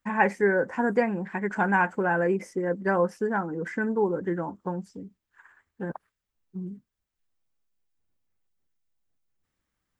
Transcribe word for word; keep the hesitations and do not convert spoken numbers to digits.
它还是它的电影还是传达出来了一些比较有思想的、有深度的这种东西。对，嗯。